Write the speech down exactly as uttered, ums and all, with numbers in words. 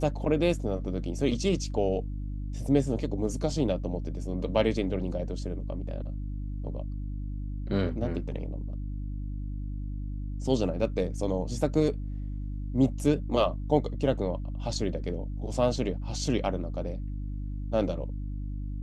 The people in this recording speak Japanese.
じゃあこれですってなった時に、それいちいちこう説明するの結構難しいなと思ってて、そのバリューチェーンどれに該当してるのかみたいなのが。うん、うん。なんて言ったらいいのかな。そうじゃない。だって、その施策みっつ、まあ、今回、キラ君ははち種類だけど、ここさん種類、はち種類ある中で、なんだろ